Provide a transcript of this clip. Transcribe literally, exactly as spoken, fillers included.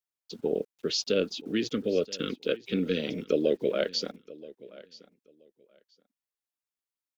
for Stead's reasonable attempt at conveying the local accent.